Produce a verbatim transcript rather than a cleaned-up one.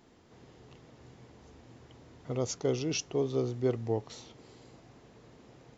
расскажи что за sberbox